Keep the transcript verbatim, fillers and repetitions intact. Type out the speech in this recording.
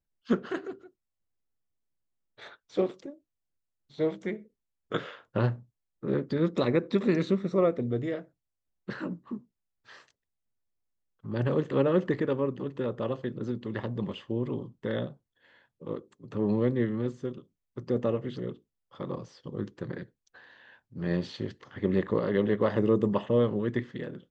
شفتي؟ شفتي؟ ها؟ تطلع جت، شوفي شوفي سرعة البديهة. ما انا قلت ما انا قلت كده برضه، قلت هتعرفي لازم تقولي حد مشهور وبتاع. طب مغني بيمثل، قلت ما تعرفيش غير. خلاص فقلت تمام. ماشي، هجيب لك هجيب لك واحد رد البحراوي موتك فيه يعني.